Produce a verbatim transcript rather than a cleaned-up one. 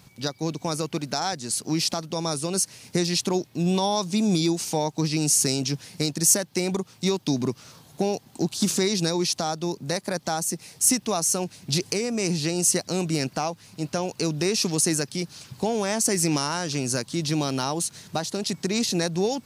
De acordo com as autoridades, o estado do Amazonas registrou nove mil focos de incêndio entre setembro e outubro, com o que fez, né, o estado decretasse situação de emergência ambiental. Então eu deixo vocês aqui com essas imagens aqui de Manaus, bastante triste, né, do outro